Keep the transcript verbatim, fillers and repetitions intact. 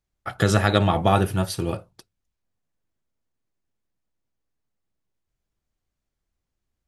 كذا حاجة مع بعض في نفس الوقت.